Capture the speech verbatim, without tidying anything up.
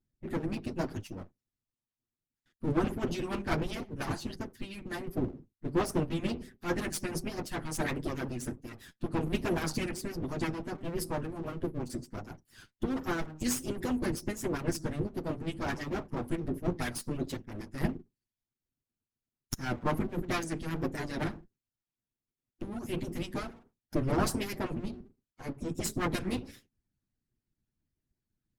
करेंगे कितना खर्च हुआ। तो वन फोर जीरो वन का भी है, लास्ट ईयर था three eight nine four, because company ने अदर एक्सपेंस में अच्छा खासा ऐड किया था, देख सकते हैं। तो कंपनी का लास्ट ईयर एक्सपेंस बहुत ज्यादा था, प्रीवियस क्वार्टर में वन टू फोर सिक्स का था। तो इस इनकम को एक्सपेंस से माइनस करेंगे तो कंपनी का आ जाएगा प्रॉफिट बिफोर टैक्स को चेक कर लेते हैं। प्रॉफिट बिफोर टैक्स देखिए यहाँ बताया जा रहा है टू एटी थ्री का, तो लॉस में है कंपनी इस क्वार्टर में